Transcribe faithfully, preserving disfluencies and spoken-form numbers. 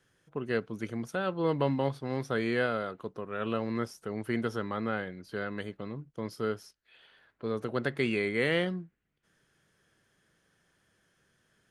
porque pues dijimos, ah, pues vamos, vamos ahí a cotorrearla un, este, un fin de semana en Ciudad de México, ¿no? Entonces, pues date cuenta que llegué.